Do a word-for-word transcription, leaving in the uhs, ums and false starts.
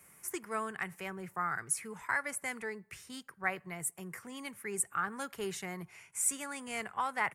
mostly grown on family farms, who harvest them during peak ripeness and clean and freeze on location, sealing in all that